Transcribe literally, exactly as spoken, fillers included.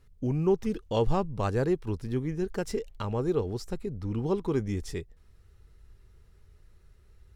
উন্নতির অভাব বাজারে প্রতিযোগীদের কাছে আমাদের অবস্থাকে দুর্বল করে দিয়েছে।